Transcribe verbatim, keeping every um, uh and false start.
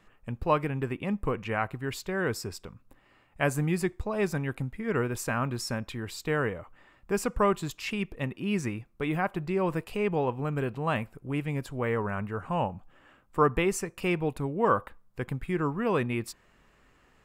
and plug it into the input jack of your stereo system. As the music plays on your computer, the sound is sent to your stereo. This approach is cheap and easy, but you have to deal with a cable of limited length weaving its way around your home. For a basic cable to work, the computer really needs